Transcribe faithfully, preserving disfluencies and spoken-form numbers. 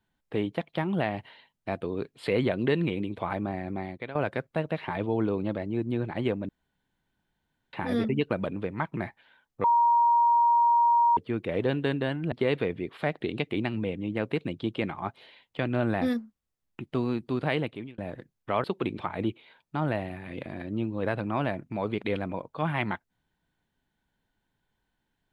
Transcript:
thì chắc chắn là là tụi sẽ dẫn đến nghiện điện thoại, mà mà cái đó là cái tác tác hại vô lường nha bạn, như như nãy giờ mình hại về thứ Ừ. nhất là bệnh về mắt nè, rồi chưa kể đến đến đến là chế về việc phát triển các kỹ năng mềm như giao tiếp này kia kia nọ. Cho nên là Ừ. tôi tôi thấy là kiểu như là rõ ràng với điện thoại đi, nó là à, như người ta thường nói là mọi việc đều là một, có hai mặt.